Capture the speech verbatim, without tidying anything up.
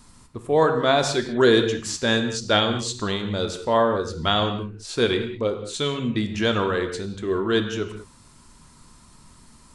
The Fort Massac Ridge extends downstream as far as Mound City, but soon degenerates into a ridge of